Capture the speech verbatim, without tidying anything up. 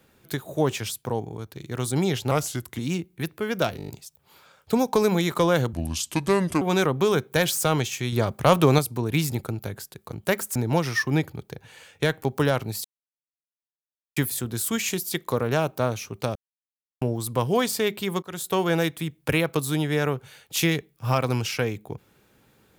ти хочеш спробувати і розумієш наслідки і відповідальність. Тому, коли мої колеги були студенти, вони робили те ж саме, що і я. Правда, у нас були різні контексти. Контекст не можеш уникнути. Як популярності чи всюди сущості, короля та шута. Узбагойся, який використовує навіть твій препод з універу, чи Гарлем Шейку.